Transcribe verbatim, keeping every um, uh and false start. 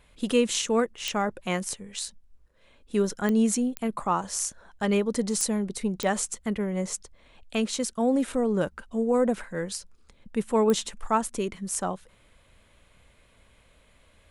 He gave short, sharp answers. He was uneasy and cross, unable to discern between jest and earnest, anxious only for a look, a word of hers, before which to prostrate himself.